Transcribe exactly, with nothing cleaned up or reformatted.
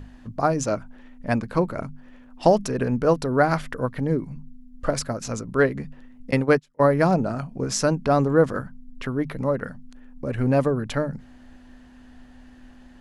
Baiza and the Coca, halted and built a raft or canoe, Prescott says a brig, in which Orellana was sent down the river to reconnoiter, but who never returned.